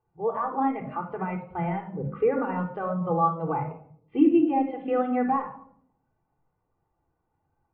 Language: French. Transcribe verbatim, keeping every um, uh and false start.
We'll outline a customized plan with clear milestones along the way, so you can get to feeling your best.